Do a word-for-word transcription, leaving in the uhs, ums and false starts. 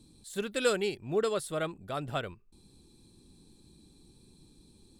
శృతిలోని మూడవ స్వరం గాంధారం.